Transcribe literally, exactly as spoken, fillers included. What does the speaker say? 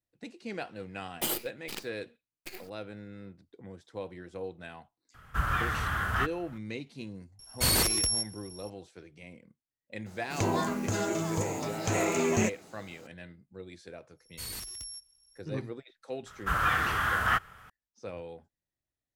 I think it came out in oh nine. So that makes it eleven, almost twelve years old now. They're still making homemade homebrew levels for the game. And Valve is to buy it from you and then release it out to the community. Because they've released Cold Stream. So